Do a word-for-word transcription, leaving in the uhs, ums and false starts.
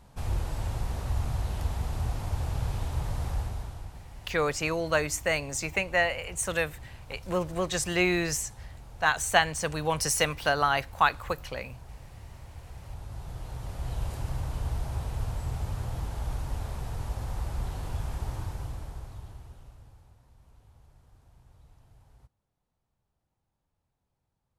Security, all those things. Do you think that it's sort of, it, we'll, we'll just lose that sense of we want a simpler life quite quickly?